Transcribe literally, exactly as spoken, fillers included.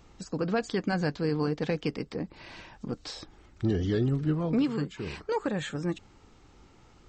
Сколько, двадцать лет назад воевала этой ракетой-то? Вот. Не, я не убивал. Не вы. Ну, хорошо, значит.